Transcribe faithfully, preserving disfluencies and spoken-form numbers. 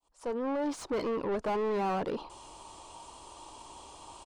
Suddenly smitten with unreality.